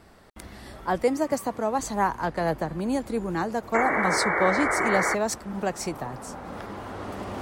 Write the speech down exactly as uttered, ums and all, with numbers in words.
El temps d'aquesta prova serà el que determini el tribunal d'acord amb els supòsits i les seves complexitats.